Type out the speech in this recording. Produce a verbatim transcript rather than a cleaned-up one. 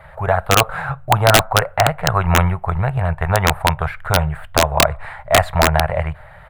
kurátorok. Ugyanakkor el kell, hogy mondjuk, hogy megjelent egy nagyon fontos könyv tavaly Eszmolnár Erik